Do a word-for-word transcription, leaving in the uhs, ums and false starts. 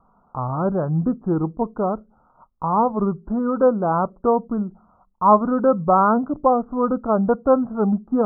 ആ രണ്ട് ചെറുപ്പക്കാർ ആ വൃദ്ധയുടെ ലാപ്ടോപ്പിൽ അവരുടെ ബാങ്ക് പാസ്വേഡ് കണ്ടെത്താൻ ശ്രമിക്കുക.